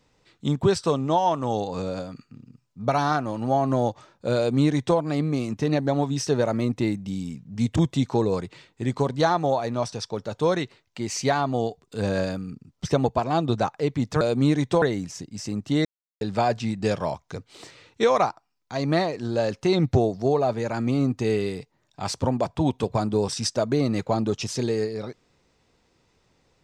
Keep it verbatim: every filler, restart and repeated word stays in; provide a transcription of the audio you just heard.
In questo nono eh, brano, nono eh, mi ritorna in mente, ne abbiamo viste veramente di, di tutti i colori. Ricordiamo ai nostri ascoltatori che siamo eh, stiamo parlando da Happy Trails, mi ritorna Trails, i sentieri selvaggi del rock. E ora, ahimè, il, il tempo vola veramente a sprombattuto quando si sta bene, quando ci se le